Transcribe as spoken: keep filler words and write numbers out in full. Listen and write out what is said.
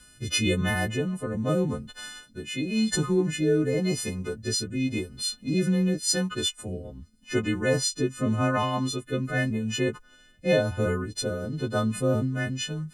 If she imagined for a moment that she, to whom she owed anything but disobedience, even in its simplest form, should be wrested from her arms of companionship ere her return to Dunfern Mansion,